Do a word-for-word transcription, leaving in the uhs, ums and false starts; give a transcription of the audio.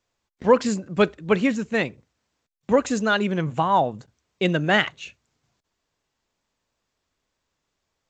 Brooks is, but but here's the thing. Brooks is not even involved in the match.